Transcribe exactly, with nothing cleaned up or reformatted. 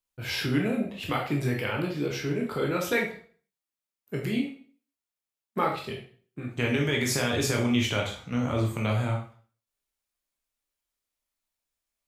schöne, ich mag den sehr gerne, dieser schöne Kölner Slang. Irgendwie mag ich den. Hm. Ja, Nürnberg ist ja, ist ja Unistadt, ne? Also von daher.